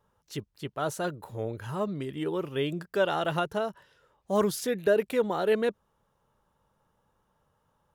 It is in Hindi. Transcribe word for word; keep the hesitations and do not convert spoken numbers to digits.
चिपचिपा सा घोंघा मेरी ओर रेंग कर आ रहा था और उससे डर के मारे मैं